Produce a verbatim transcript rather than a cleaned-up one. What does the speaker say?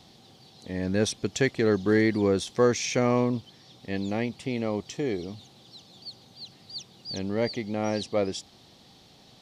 And this particular breed was first shown in nineteen oh two and recognized by the